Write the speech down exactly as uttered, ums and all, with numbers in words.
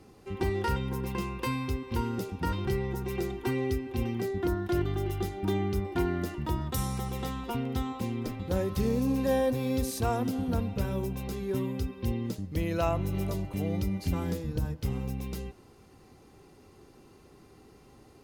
ในดินแดนอีสานนั้นแปลวเปลี่ยวมีลำน้ำคงใสไหลผ่าน